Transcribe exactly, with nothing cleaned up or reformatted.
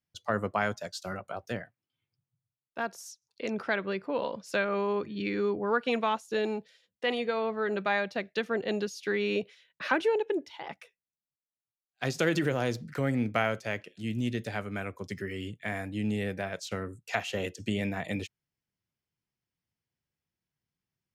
as part of a biotech startup out there. That's incredibly cool. So you were working in Boston, then you go over into biotech, different industry. How'd you end up in tech? I started to realize going into biotech, you needed to have a medical degree and you needed that sort of cachet to be in that industry.